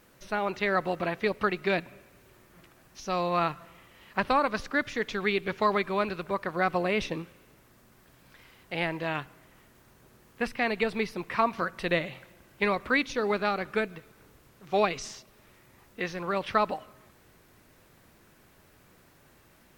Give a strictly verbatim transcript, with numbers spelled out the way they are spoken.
Sound terrible, but I feel pretty good. So uh, I thought of a scripture to read before we go into the book of Revelation. And uh, this kind of gives me some comfort today. You know, a preacher without a good voice is in real trouble.